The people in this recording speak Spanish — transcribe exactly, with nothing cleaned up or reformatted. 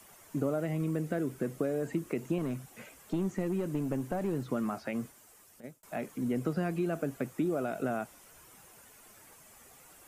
dólares en inventario, usted puede decir que tiene quince días de inventario en su almacén. ¿Eh? Y entonces aquí la perspectiva, la, la